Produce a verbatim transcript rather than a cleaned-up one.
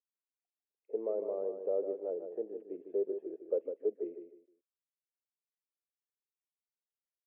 In my mind, Doug is not intended to be Sabretooth, but he could be.